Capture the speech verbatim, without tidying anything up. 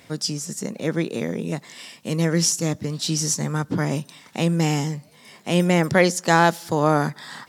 Lord Jesus, in every area, in every step. In Jesus' name I pray. Amen. Amen. Praise God for